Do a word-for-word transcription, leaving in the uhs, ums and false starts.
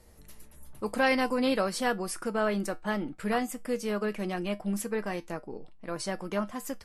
우크라이나군이 러시아 모스크바와 인접한 브란스크 지역을 겨냥해 공습을 가했다고 러시아 국영 타스